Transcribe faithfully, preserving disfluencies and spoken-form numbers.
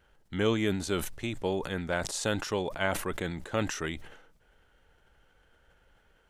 millions of people in that Central African country